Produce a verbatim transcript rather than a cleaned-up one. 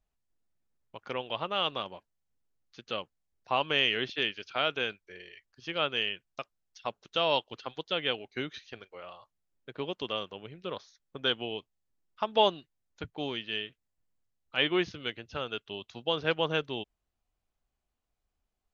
막 그런 거 하나하나 막 진짜 밤에 열 시에 이제 자야 되는데 그 시간에 딱 잡 붙잡아갖고 잠 못 자게 하고 교육시키는 거야. 근데 그것도 나는 너무 힘들었어. 근데 뭐 한 번 듣고 이제 알고 있으면 괜찮은데 또 두 번, 세 번 해도